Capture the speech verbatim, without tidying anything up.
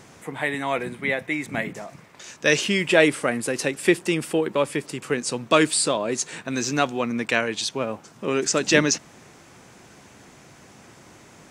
from Hayling Islands, we had these made up. They're huge A-frames. They take fifteen forty by fifty prints on both sides, and there's another one in the garage as well. Oh, it looks like Gemma's